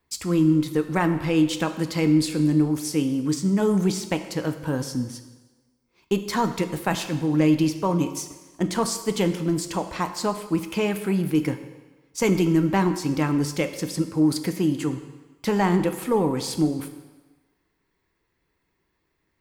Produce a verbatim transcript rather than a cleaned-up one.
The wind that rampaged up the Thames from the North Sea was no respecter of persons. It tugged at the fashionable ladies' bonnets and tossed the gentlemen's top hats off with carefree vigour, sending them bouncing down the steps of St Paul's Cathedral to land at Flora's small